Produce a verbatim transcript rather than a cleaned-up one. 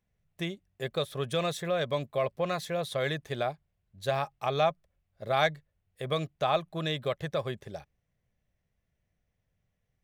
ତି ଏକ ସୃଜନଶୀଳ ଏବଂ କଳ୍ପନାଶୀଳ ଶୈଳୀ ଥିଲା ଯାହା ଆଲାପ୍, ରାଗ୍ ଏବଂ ତାଲ୍‌କୁ ନେଇ ଗଠିତ ହୋଇଥିଲା ।